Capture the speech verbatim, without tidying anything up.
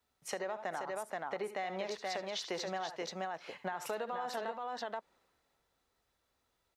C devatenáct, tedy téměř před čtyřmi lety. Následovala řada